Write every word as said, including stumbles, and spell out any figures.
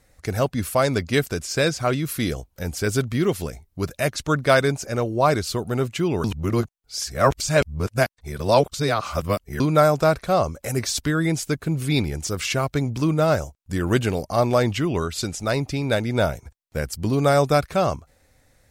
can help you find the gift that says how you feel and says it beautifully with expert guidance and a wide assortment of jewelry. Blue Nile dot com and experience the convenience of shopping Blue Nile, the original online jeweler since nineteen ninety-nine. That's Blue Nile dot com.